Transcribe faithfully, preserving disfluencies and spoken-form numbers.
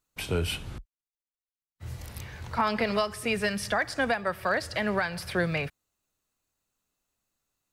Conch and Wilkes season starts November first and runs through May first.